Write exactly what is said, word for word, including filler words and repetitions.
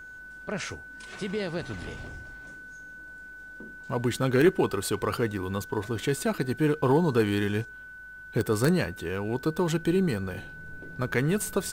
Прошу, тебе в эту дверь. Обычно Гарри Поттер все проходил у нас в прошлых частях, а теперь Рону доверили это занятие. Вот это уже перемены. Наконец-то все.